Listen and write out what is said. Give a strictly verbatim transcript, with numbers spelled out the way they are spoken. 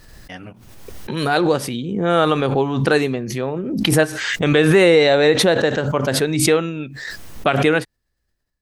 Ya no. Mm, Algo así, a lo mejor otra dimensión. Quizás en vez de haber hecho la teletransportación, hicieron, partieron